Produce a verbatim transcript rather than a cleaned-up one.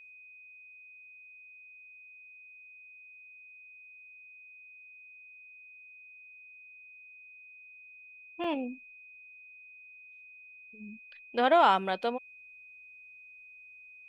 হুম। ধরো আমরা তো